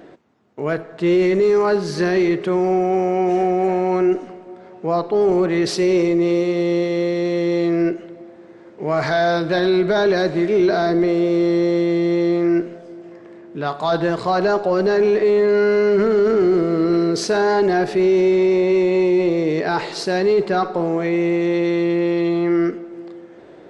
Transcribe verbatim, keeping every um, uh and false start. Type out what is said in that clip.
والتين والزيتون وطور سينين وهذا البلد الأمين لقد خلقنا الإنسان في أحسن تقويم